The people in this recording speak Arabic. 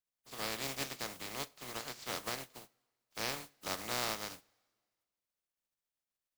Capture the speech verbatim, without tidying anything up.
الصغيرين دي اللي كان بينط ويروح يسرق بنك، فاهم؟ لعبناها على